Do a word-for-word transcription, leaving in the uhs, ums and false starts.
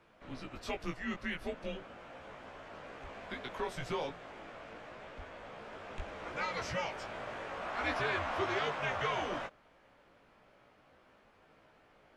was at the top of European football. I think the cross is on. And now the shot. And it's in for the opening goal.